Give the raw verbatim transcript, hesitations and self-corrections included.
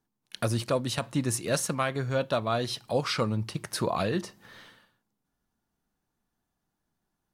Also ich glaube, ich habe die das erste Mal gehört, da war ich auch schon einen Tick zu alt.